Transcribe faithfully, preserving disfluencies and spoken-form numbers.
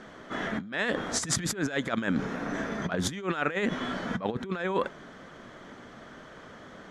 Mais suspicion est quand même. Bazui on arrêt, ba retourna yo